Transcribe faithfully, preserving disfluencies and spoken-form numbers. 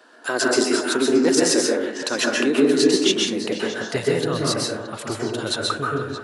as it is absolutely necessary that I should give you this teaching again a definite answer after what has occurred.